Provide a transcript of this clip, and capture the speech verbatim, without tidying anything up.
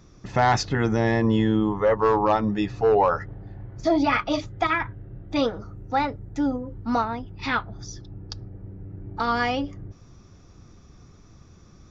faster than you've ever run before. So yeah, if that thing went through my house, I